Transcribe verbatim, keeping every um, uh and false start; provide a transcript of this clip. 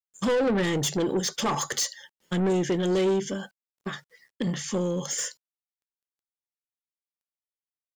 The whole arrangement was clocked by moving a lever back and forth.